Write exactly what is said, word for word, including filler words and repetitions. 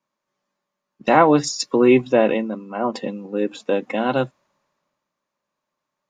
Taoists believe that in the mountain lives the god of